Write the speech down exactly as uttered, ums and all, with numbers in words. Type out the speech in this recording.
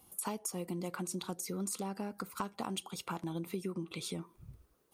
Zeitzeugin der Konzentrationslager, gefragte Ansprechpartnerin für Jugendliche.